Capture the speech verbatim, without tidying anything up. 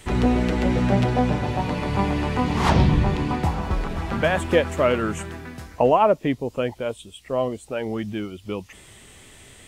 Bass cat trailers, a lot of people think that's the strongest thing we do is build.